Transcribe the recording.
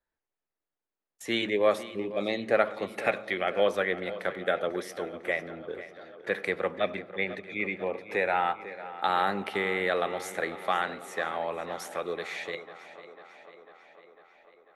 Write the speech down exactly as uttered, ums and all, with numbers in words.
Sì, devo assolutamente raccontarti una cosa che mi è capitata questo weekend, perché probabilmente ci riporterà anche alla nostra infanzia o alla nostra adolescenza.